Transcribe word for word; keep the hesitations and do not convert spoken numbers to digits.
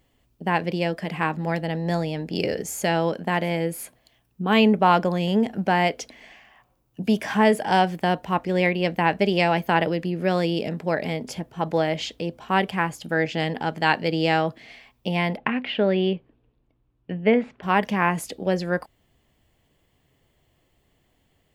that video could have more than a million views. So that is mind-boggling, but because of the popularity of that video, I thought it would be really important to publish a podcast version of that video. And actually, this podcast was recorded